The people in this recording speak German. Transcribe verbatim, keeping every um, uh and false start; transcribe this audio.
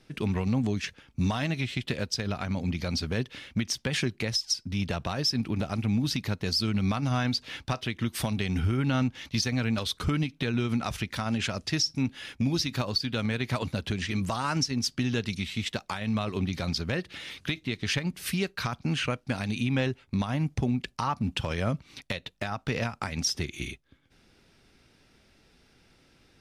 Umrundung, wo ich meine Geschichte erzähle, einmal um die ganze Welt, mit Special Guests, die dabei sind, unter anderem Musiker der Söhne Mannheims, Patrick Glück von den Höhnern, die Sängerin aus König der Löwen, afrikanische Artisten, Musiker aus Südamerika und natürlich im Wahnsinnsbilder die Geschichte einmal um die ganze Welt. Kriegt ihr geschenkt vier Karten, schreibt mir eine E-Mail mein Punkt abenteuer at r p r eins punkt d e.